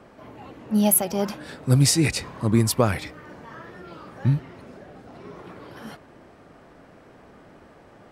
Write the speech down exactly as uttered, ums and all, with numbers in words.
Yes, I did. Let me see it. I'll be inspired. Hmm?